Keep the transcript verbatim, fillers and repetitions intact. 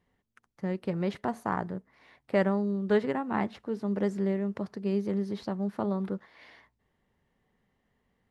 Então, que mês passado, que eram dois gramáticos, um brasileiro e um português, e eles estavam falando